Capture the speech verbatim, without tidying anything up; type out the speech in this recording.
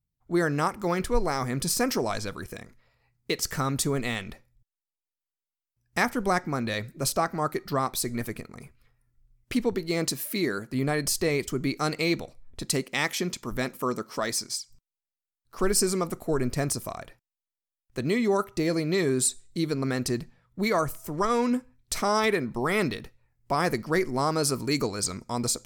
We are not going to allow him to centralize everything. It's come to an end. After Black Monday, the stock market dropped significantly. People began to fear the United States would be unable to take action to prevent further crisis. Criticism of the court intensified. The New York Daily News even lamented, "We are thrown, tied, and branded by the great llamas of legalism on the Supreme